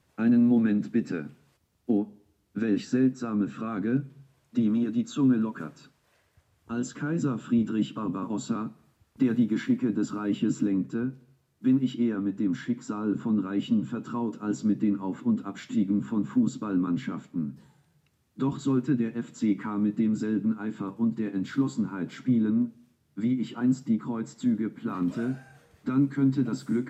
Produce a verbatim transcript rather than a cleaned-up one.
Einen Moment bitte. Oh, welch seltsame Frage, die mir die Zunge lockert. Als Kaiser Friedrich Barbarossa, der die Geschicke des Reiches lenkte, bin ich eher mit dem Schicksal von Reichen vertraut als mit den Auf- und Abstiegen von Fußballmannschaften. Doch sollte der F C K mit demselben Eifer und der Entschlossenheit spielen, wie ich einst die Kreuzzüge plante, dann könnte das Glück